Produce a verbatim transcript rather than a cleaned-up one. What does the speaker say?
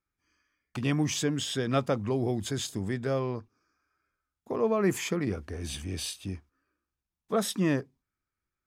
K němuž jsem se na tak dlouhou cestu vydal, kolovaly všelijaké zvěsti. Vlastně